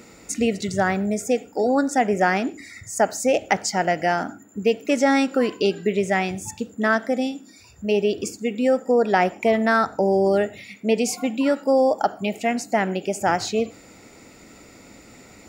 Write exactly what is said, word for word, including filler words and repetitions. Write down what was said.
Sleeves design में से कौन सा डिज़ाइन सबसे अच्छा लगा। देखते जाएं, कोई एक भी डिज़ाइन स्किप ना करें। मेरी इस वीडियो को लाइक करना और मेरी इस वीडियो को अपने फ्रेंड्स फैमिली के साथ शेयर